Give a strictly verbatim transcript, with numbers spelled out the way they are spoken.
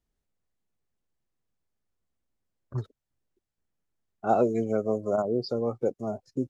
Ah oui, je comprends. Oui, ça parfaitement. Si